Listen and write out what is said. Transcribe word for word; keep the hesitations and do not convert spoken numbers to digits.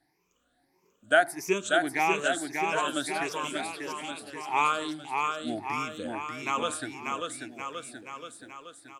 That's essentially That's what God has promised. His promise. I, I will be there. Now listen. Now listen. Now listen. Now listen. Now listen.